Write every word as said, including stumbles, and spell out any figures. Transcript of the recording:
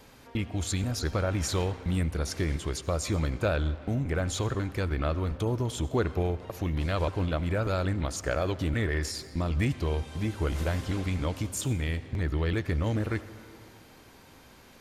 Y Kusina se paralizó, mientras que en su espacio mental, un gran zorro encadenado en todo su cuerpo, fulminaba con la mirada al enmascarado. ¿Quién eres, maldito?, dijo el gran Kyuubi no Kitsune, me duele que no me re...